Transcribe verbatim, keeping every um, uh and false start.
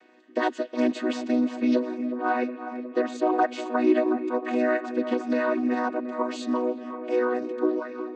That's an interesting feeling, right? There's so much freedom for parents because now you have a personal errand boy.